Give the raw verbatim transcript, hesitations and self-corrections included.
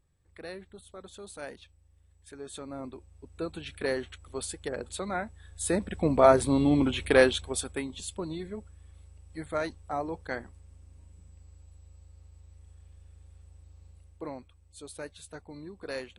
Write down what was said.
créditos para o seu site, selecionando o tanto de crédito que você quer adicionar, sempre com base no número de créditos que você tem disponível, e vai alocar. Pronto, seu site está com mil créditos.